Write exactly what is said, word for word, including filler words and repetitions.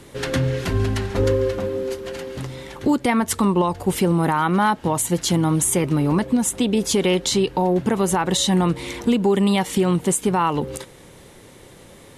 U tematskom bloku Filmorama, posvećenom sedmoj umetnosti, biće reči o upravo završenom Liburnija film festivalu.